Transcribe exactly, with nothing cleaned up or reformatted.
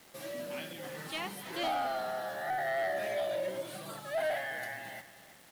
Justin!